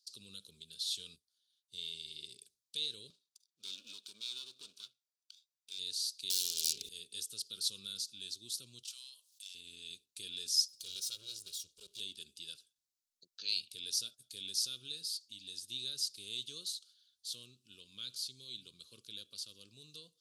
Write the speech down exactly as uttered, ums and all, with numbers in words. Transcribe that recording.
es como una combinación. Eh, pero lo que me he dado cuenta es que eh, estas personas les gusta mucho eh, que, les, que les hables de su propia identidad. Okay. Que les, que les hables y les digas que ellos son lo máximo y lo mejor que le ha pasado al mundo,